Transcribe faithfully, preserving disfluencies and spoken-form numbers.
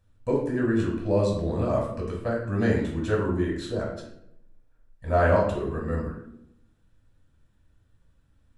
Both theories are plausible enough, but the fact remains whichever we accept. And I ought to have remembered.